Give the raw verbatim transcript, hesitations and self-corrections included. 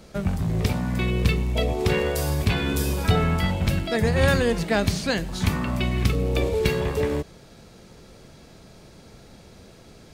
I think the aliens got sense.